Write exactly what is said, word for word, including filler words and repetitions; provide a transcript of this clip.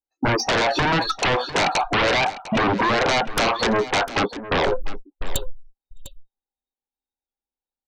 La instalación expuesta afuera de tierra causa impactos en todo.